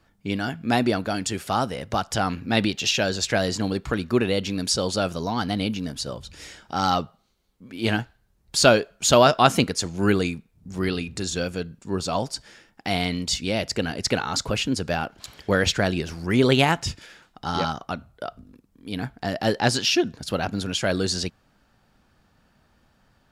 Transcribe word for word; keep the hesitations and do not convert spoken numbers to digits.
You know, maybe I'm going too far there, but um, maybe it just shows Australia's normally pretty good at edging themselves over the line, then edging themselves. Uh, you know, so so I, I think it's a really, really deserved result, and yeah, it's gonna it's gonna ask questions about where Australia's really at. Uh, yep. I, uh, you know, as, as it should. That's what happens when Australia loses.